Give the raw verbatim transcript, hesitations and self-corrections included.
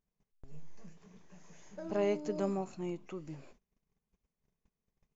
проекты домов на ютубе